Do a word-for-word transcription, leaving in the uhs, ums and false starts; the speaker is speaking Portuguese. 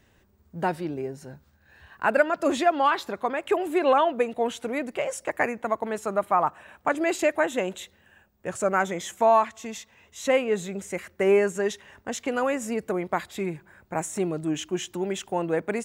da vileza. A dramaturgia mostra como é que um vilão bem construído, que é isso que a Karine estava começando a falar, pode mexer com a gente. Personagens fortes, cheias de incertezas, mas que não hesitam em partir para cima dos costumes quando é preciso.